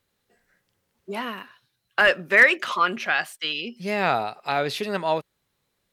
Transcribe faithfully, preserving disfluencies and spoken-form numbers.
Yeah. Uh, very contrasty. Yeah, I was treating them all